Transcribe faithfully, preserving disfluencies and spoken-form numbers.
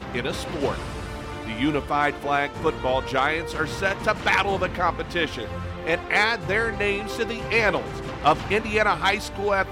in a sport. The Unified Flag Football Giants are set to battle the competition and add their names to the annals of Indiana high school athletics.